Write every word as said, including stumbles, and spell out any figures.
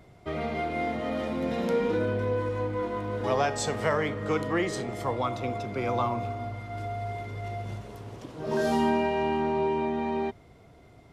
Well, that's a very good reason for wanting to be alone.